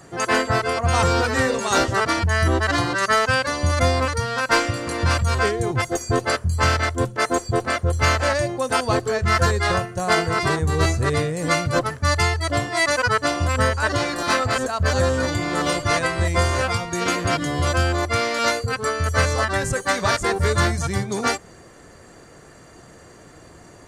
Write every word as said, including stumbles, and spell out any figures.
Bora, macho, Danilo, macho. Eu Ei, quando acreditei totalmente em você, amigo, quando se apaixona não quer nem saber, só pensa que vai ser feliz e nunca